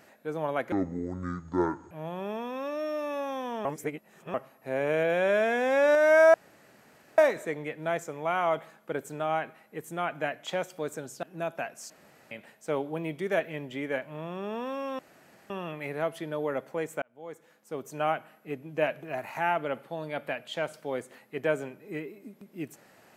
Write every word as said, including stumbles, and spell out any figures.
He doesn't want to let go. I won't need that. Mm. I'm thinking, hey, so it can get nice and loud, but it's not, it's not that chest voice, and it's not, not that strain. So when you do that in G, that mm, it helps you know where to place that voice. So it's not it, that that habit of pulling up that chest voice. It doesn't. It, it's